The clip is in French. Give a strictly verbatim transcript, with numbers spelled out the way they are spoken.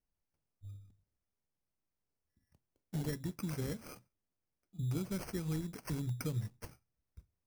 Il a découvert deux astéroïdes et une comète.